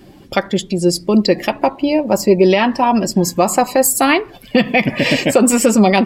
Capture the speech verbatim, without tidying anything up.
praktisch dieses bunte Krepppapier. Was wir gelernt haben, es muss wasserfest sein. Sonst ist es immer ganz